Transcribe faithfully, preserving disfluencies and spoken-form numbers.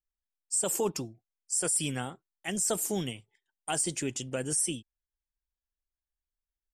Safotu, Sasina and Safune are situated by the sea.